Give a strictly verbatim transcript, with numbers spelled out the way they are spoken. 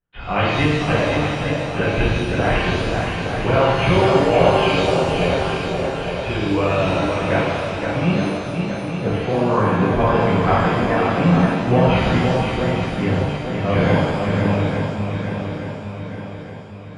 I did say that this is an accident. Well, Joe Walsh, to, uh, yeah, the former Republican Congressman, Wall Street, Wall Street, yeah. Okay.